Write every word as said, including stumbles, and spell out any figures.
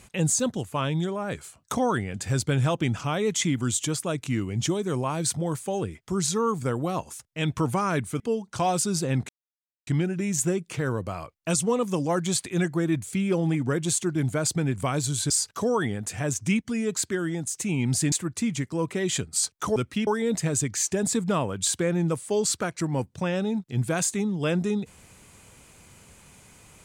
and simplifying your life. Corient has been helping high achievers just like you enjoy their lives more fully, preserve their wealth, and provide for the causes and communities they care about. As one of the largest integrated fee-only registered investment advisors, Corient has deeply experienced teams in strategic locations. The Corient has extensive knowledge spanning the full spectrum of planning, investing, lending,